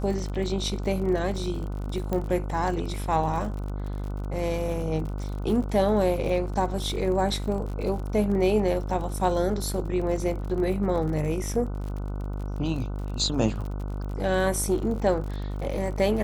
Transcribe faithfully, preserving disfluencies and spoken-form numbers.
coisas pra gente terminar de, de completar ali, de falar. É, então, é, eu tava, eu acho que eu, eu terminei, né? Eu tava falando sobre um exemplo do meu irmão, não era isso? Sim, isso mesmo. Ah, sim. Então, é até engraçado.